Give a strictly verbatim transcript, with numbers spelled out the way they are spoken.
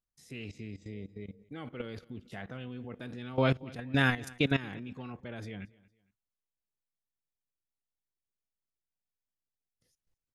Sí, sí, sí, sí. No, pero escuchar también es muy importante. Yo no voy a escuchar nada, es que nada, ni con operación.